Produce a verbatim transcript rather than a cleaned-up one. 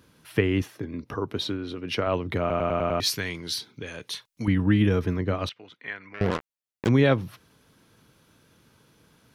faith and purposes of a child of God, these things that we read of in the Gospels and more. And we have